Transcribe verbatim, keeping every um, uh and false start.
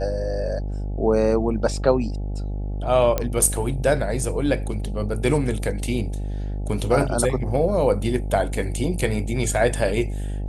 و- والبسكويت. اه البسكويت ده انا عايز اقول لك كنت ببدله من الكانتين، كنت باخده انا زي كنت ما هو واديه بتاع الكانتين، كان يديني ساعتها ايه